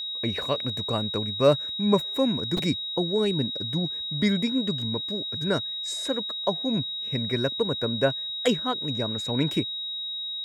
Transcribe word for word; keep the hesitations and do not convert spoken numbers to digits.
ꯑꯩꯍꯥꯛꯅ ꯗꯨꯀꯥꯟ ꯇꯧꯔꯤꯕ ꯃꯐꯝ ꯑꯗꯨꯒꯤ ꯑꯋꯥꯏꯃꯟ ꯑꯗꯨ ꯕꯤꯜꯗꯤꯡꯗꯨꯒꯤ ꯃꯄꯨ ꯑꯗꯨꯅ ꯁꯔꯨꯛ ꯑꯍꯨꯝ ꯍꯦꯟꯒꯠꯂꯛꯄ ꯃꯇꯝꯗ ꯑꯩꯍꯥꯛꯅ ꯌꯥꯝꯅ ꯁꯥꯎꯅꯤꯡꯈꯤ ꯫